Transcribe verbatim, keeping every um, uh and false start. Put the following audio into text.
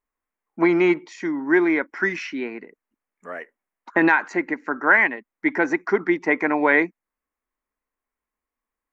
we need to really appreciate it. Right. And not take it for granted, because it could be taken away